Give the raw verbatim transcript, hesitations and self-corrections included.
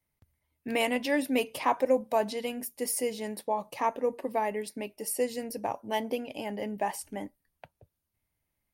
Managers make capital budgeting decisions while capital providers make decisions about lending and investment.